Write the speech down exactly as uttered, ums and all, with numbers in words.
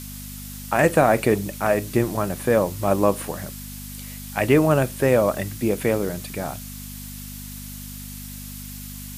I thought I could, I didn't want to fail my love for him. I didn't want to fail and be a failure unto God.